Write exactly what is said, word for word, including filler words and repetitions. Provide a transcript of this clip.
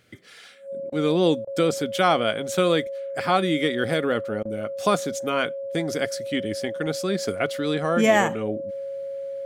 with a little dose of Java. And so like, how do you get your head wrapped around that? Plus it's not, things execute asynchronously. So that's really hard. Yeah. You don't know